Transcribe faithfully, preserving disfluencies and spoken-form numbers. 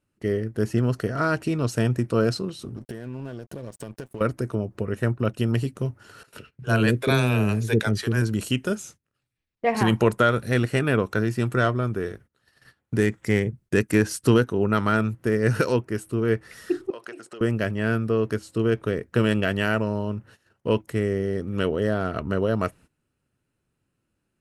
que decimos que, ah, qué inocente y todo eso, s- tienen una letra bastante fuerte, como por ejemplo aquí en México, la letra Letras de de canciones canciones viejitas, sin Ajá. importar el género, casi siempre hablan de, de que, de que estuve con un amante, o que estuve, o que te estuve engañando, que estuve, que, que me engañaron, o que me voy a, me voy a matar.